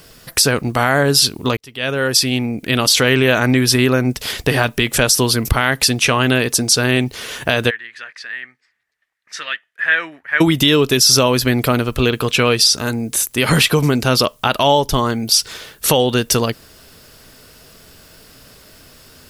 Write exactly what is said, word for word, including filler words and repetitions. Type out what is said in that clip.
out in bars like together. I've seen in Australia and New Zealand they had big festivals in parks. In China it's insane. Uh, they're the exact same. So like how how we deal with this has always been kind of a political choice, and the Irish government has at all times folded to like